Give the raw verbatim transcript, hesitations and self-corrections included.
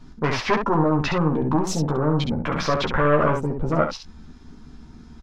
They strictly maintained a decent arrangement of such apparel as they possessed.